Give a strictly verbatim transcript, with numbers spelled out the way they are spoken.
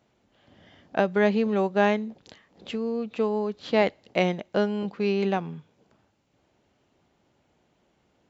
Abraham Logan, Chew Joo Chiat and Ng Quee Lam.